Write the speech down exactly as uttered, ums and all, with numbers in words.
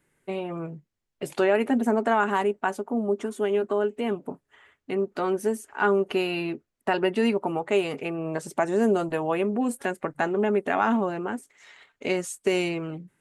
Em, Estoy ahorita empezando a trabajar y paso con mucho sueño todo el tiempo. Entonces, aunque tal vez yo digo como que en, en los espacios en donde voy en bus, transportándome a mi trabajo o demás, este,